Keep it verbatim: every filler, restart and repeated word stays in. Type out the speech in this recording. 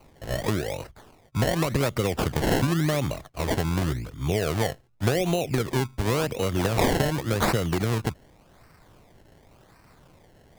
Ja. Mamma berättade också på sin mamma, alltså min mamma. Mamma blev upprörd och ledsen men kände det inte